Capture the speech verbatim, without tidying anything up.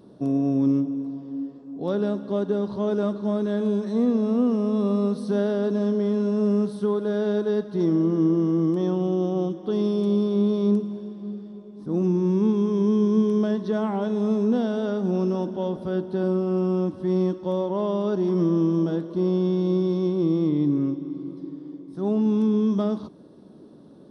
ولقد خلقنا الإنسان من سلالة من طين ثم جعلناه نطفة في قرار مكين ثم